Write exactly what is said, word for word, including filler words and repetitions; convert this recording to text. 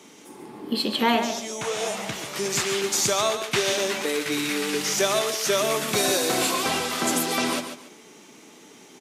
You should try it. Cause you look so good, baby, you look so, so good.